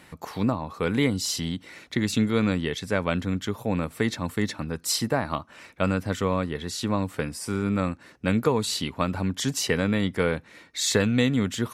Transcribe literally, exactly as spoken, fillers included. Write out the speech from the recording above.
苦恼和练习。这个新歌呢也是在完成之后呢非常非常的期待哈。然后呢他说也是希望粉丝呢能够喜欢他们之前的那个神美女之后